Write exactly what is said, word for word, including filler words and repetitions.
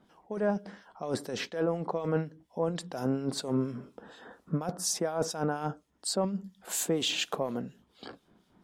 oder aus der Stellung kommen und dann zum Matsyasana, zum Fisch kommen.